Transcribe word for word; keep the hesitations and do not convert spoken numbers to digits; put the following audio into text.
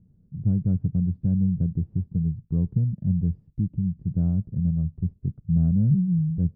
zeitgeist of understanding that the system is broken, and they're speaking to that in an artistic manner mm-hmm. that's